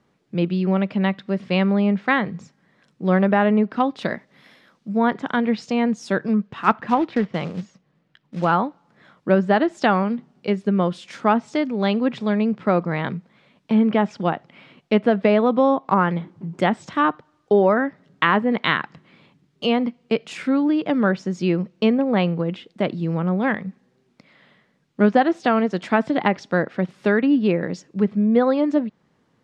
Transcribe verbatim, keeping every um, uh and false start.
Maybe you want to connect with family and friends, learn about a new culture, want to understand certain pop culture things. Well, Rosetta Stone is the most trusted language learning program. And guess what? It's available on desktop or as an app. And it truly immerses you in the language that you want to learn. Rosetta Stone is a trusted expert for thirty years with millions of